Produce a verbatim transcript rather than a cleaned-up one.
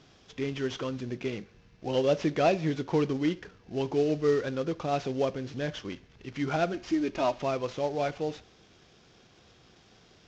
dangerous guns in the game. Well, that's it guys, here's the quote of the week. We'll go over another class of weapons next week. If you haven't seen the top five assault rifles,